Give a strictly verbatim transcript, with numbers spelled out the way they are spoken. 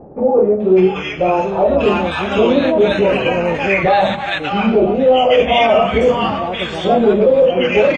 Và